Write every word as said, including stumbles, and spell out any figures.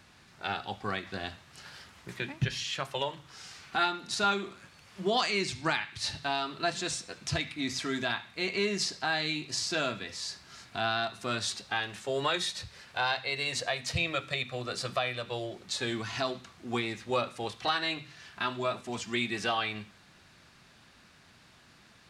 uh, operate there. We could okay. just shuffle on. Um, so what is Wrapped? Um, let's just take you through that. It is a service, uh, first and foremost. Uh, it is a team of people that's available to help with workforce planning and workforce redesign